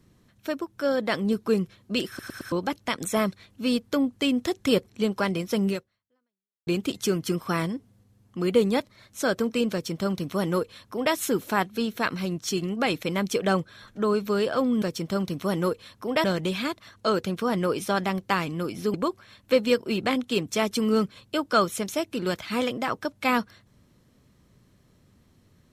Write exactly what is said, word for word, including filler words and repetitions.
Facebooker Đặng Như Quỳnh bị khởi tố bắt tạm giam vì tung tin thất thiệt liên quan đến doanh nghiệp, đến thị trường chứng khoán. Mới đây nhất, Sở Thông tin và Truyền thông thành phố Hà Nội cũng đã xử phạt vi phạm hành chính bảy phẩy năm triệu đồng đối với ông và Truyền thông thành phố Hà Nội cũng đã en đê hát ở thành phố Hà Nội do đăng tải nội dung Facebook về việc Ủy ban Kiểm tra Trung ương yêu cầu xem xét kỷ luật hai lãnh đạo cấp cao